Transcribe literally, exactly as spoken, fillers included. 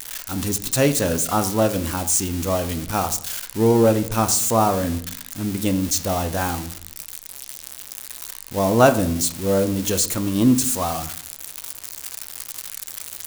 and his potatoes, as Levin had seen driving past, were already past flowering and beginning to die down, while Levin's were only just coming into flower.